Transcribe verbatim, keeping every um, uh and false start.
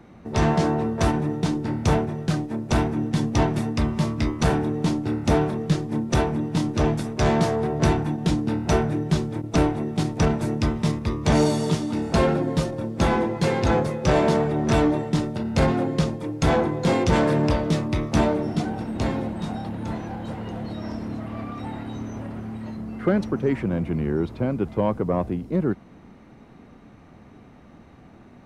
Transportation engineers tend to talk about the inter